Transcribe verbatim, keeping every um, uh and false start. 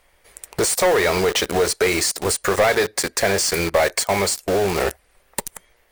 The story on which it was based was provided to Tennyson by Thomas Woolner.